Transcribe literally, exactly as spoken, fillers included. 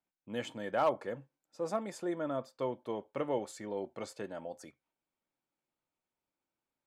V dnešnej dávke sa zamyslíme nad touto prvou silou prsteňa moci.